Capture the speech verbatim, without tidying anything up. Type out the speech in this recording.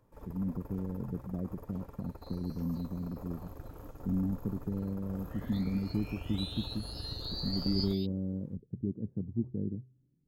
Op het moment dat, uh, dat ik buiten het veld sta te spelen, dan, dan zijn we er voor. En naast dat ik uh, volgens mij ben ook heel veel fysiek. Dus in die rol uh, heb je ook extra bevoegdheden.